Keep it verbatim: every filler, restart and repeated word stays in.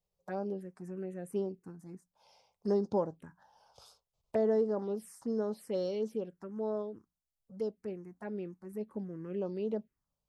Donde sé que eso no es así, entonces no importa. Pero digamos, no sé, de cierto modo, depende también pues de cómo uno lo mire,